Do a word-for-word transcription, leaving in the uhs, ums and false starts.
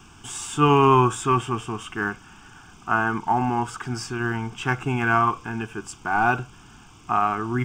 so, so, so, so scared. I'm almost considering checking it out, and if it's bad, uh,